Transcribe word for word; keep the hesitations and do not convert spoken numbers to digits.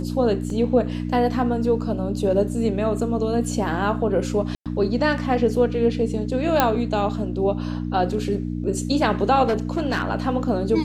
错的机会，但是他们就可能觉得自己没有这么多的钱啊，或者说我一旦开始做这个事情就又要遇到很多呃，就是意想不到的困难了，他们可能就